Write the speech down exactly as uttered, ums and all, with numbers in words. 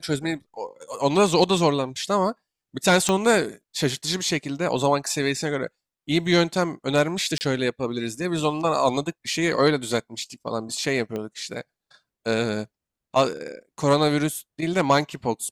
çözmeyi o, onda da, o da zorlanmıştı ama bir tane sonunda şaşırtıcı bir şekilde o zamanki seviyesine göre iyi bir yöntem önermişti şöyle yapabiliriz diye. Biz ondan anladık bir şeyi öyle düzeltmiştik falan. Biz şey yapıyorduk işte. eee, a- e, koronavirüs değil de monkeypox